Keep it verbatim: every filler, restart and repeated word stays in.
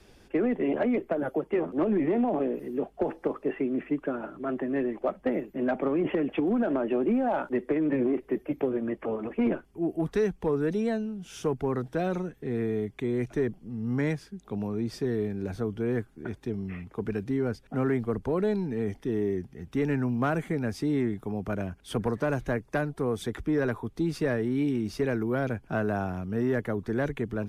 que ver, eh, ahí está la cuestión. No olvidemos eh, los costos que significa mantener el cuartel. En la provincia del Chubut la mayoría depende de este tipo de metodología. ¿Ustedes podrían soportar eh, que este mes, como dicen las autoridades este, cooperativas, no lo incorporen? Este, ¿Tienen un margen así como para soportar hasta tanto se expida la justicia y hiciera lugar a la medida cautelar que plantea